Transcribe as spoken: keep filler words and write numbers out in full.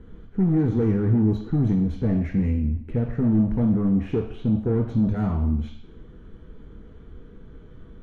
Three years later he was cruising the Spanish Main, capturing and plundering ships and forts and towns.